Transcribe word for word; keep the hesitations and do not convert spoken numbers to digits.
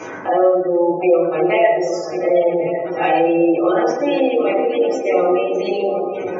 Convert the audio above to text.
to be on my labs, and I honestly, my feelings, they're amazing.